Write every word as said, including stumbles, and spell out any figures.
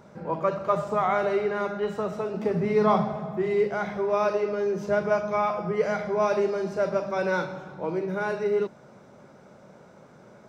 وقد قص علينا قصصا كثيرة في أحوال من سبق بأحوال من سبقنا، ومن هذه